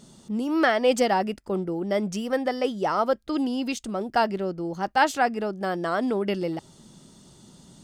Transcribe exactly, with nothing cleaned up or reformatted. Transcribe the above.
ನಿಮ್ ಮ್ಯಾನೇಜರ್ ಆಗಿದ್ಕೊಂಡು ನನ್ ಜೀವನ್ದಲ್ಲೇ ಯಾವತ್ತೂ ನೀವಿಷ್ಟ್ ಮಂಕಾಗಿರೋದು, ಹತಾಶ್ರಾಗಿರೋದ್ನ ನಾನ್ ನೋಡಿರ್ಲಿಲ್ಲ.